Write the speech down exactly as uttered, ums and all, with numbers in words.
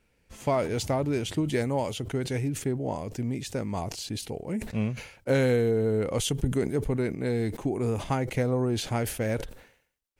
Fra jeg startede i slut januar, og så kørte jeg hele februar, og det meste af marts sidste år. Ikke? Mm. Øh, og så begyndte jeg på den øh, kur, der hedder High Calories, High Fat.